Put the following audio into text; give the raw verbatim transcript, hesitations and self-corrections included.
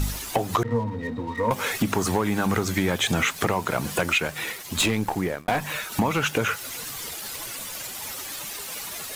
ogromnie dużo i pozwoli nam rozwijać nasz program. Także dziękujemy. Możesz też